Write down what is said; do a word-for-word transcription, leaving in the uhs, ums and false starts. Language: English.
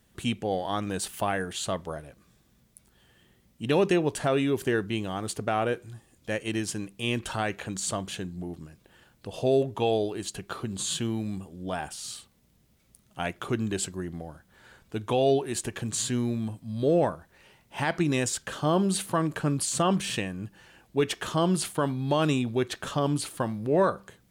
people on this fire subreddit. You know what they will tell you if they're being honest about it? That it is an anti-consumption movement. The whole goal is to consume less. I couldn't disagree more. The goal is to consume more. Happiness comes from consumption, which comes from money, which comes from work.